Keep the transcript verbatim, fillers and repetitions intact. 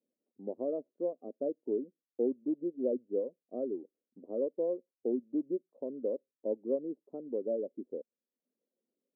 মহাৰাষ্ট্ৰ আটাইতকৈ ঔদ্যোগিক ৰাজ্য আৰু ভাৰতৰ ঔদ্যোগিক খণ্ডত অগ্ৰণী স্থান বজাই ৰাখিছে।